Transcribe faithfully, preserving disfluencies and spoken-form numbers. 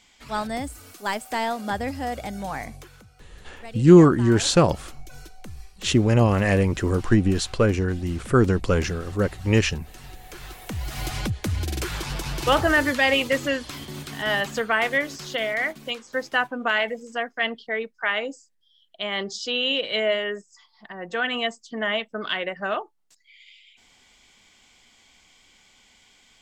wellness, lifestyle, motherhood, and more. Ready You're yourself, she went on, adding to her previous pleasure the further pleasure of recognition. Welcome, everybody. This is uh, Survivors Share. Thanks for stopping by. This is our friend Carrie Price, and she is uh, joining us tonight from Idaho.